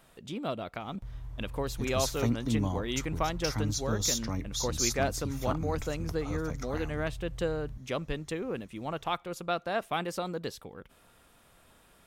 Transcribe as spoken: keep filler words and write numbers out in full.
at gmail dot com. And, of course, we also mentioned where you can find Justin's work. And, and, of course, we've got some one more things that you're more than interested to jump into. And if you want to talk to us about that, find us on the Discord.